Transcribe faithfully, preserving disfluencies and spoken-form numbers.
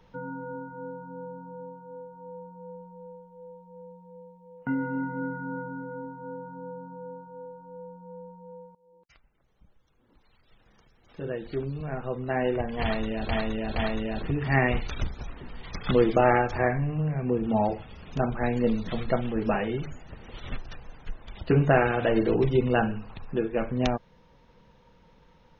Thưa đại chúng, hôm nay là ngày ngày ngày thứ hai, mười ba tháng mười một năm hai nghìn không trăm mười bảy. Chúng ta đầy đủ duyên lành được gặp nhau